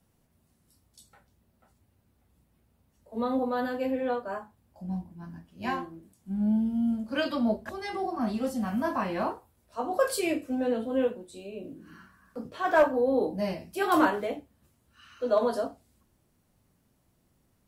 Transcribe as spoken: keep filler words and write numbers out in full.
고만고만하게 흘러가. 고만고만하게요? 음. 음, 그래도 뭐 손해보거나 이러진 않나 봐요? 바보같이 불면 손해를 보지. 급하다고 네. 뛰어가면 안 돼. 또 넘어져.